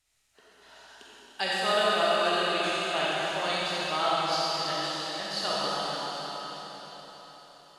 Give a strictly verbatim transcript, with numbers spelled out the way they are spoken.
I thought about whether we should try going to Bob's and, and so on.